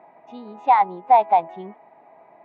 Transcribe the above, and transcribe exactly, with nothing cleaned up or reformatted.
提一下你在感情